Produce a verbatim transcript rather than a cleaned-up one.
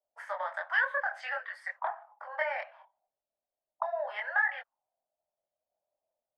없어, 맞아. 뿌요수다 지금도 있을걸? 근데 어 옛날이